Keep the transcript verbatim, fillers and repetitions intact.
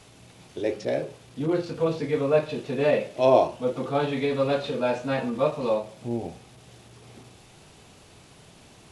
Lecture? You were supposed to give a lecture today. Oh. But because you gave a lecture last night in Buffalo, oh.